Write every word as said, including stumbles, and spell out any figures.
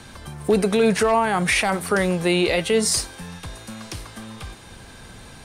With the glue dry, I'm chamfering the edges.